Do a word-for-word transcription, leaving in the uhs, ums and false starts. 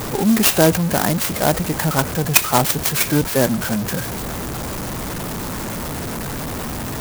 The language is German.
Umgestaltung der einzigartige Charakter der Straße zerstört werden könnte.